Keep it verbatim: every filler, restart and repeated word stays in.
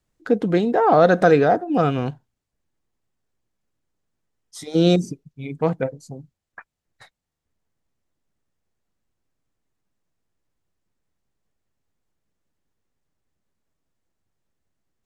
Canto bem da hora, tá ligado, mano? Sim, sim, é importante, sim.